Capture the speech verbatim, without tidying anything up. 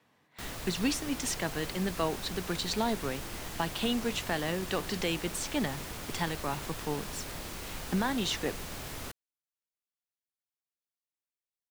was recently discovered in the vaults of the British Library by Cambridge fellow Doctor David Skinner, the Telegraph reports. A manuscript